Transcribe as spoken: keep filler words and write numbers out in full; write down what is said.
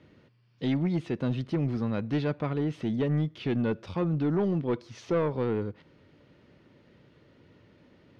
Et oui, cet invité, on vous en a déjà parlé, c'est Yannick, notre homme de l'ombre qui sort... Euh...